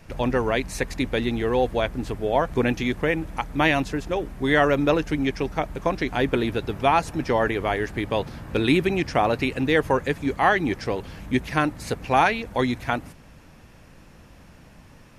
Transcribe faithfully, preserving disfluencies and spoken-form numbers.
underwrite sixty billion euro of weapons of war going into Ukraine? My answer is no. We are a military neutral co- country. I believe that the vast majority of Irish people believe in neutrality, and therefore if you are neutral, you can't supply or you can't